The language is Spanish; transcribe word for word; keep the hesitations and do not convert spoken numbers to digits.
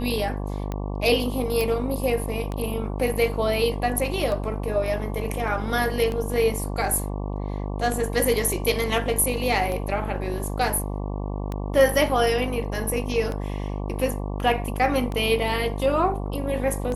vida, el ingeniero, mi jefe, eh, pues dejó de ir tan seguido porque obviamente le quedaba más lejos de su casa. Entonces pues ellos sí tienen la flexibilidad de trabajar desde su casa. Entonces dejó de venir tan seguido y pues prácticamente era yo y mi responsabilidad